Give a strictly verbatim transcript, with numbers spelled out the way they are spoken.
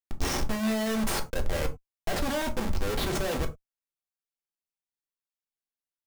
And that's what happened. So it's just like,